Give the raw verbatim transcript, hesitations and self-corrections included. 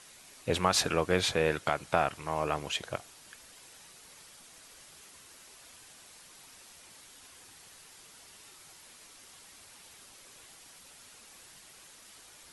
Es más lo que es el cantar, no la música.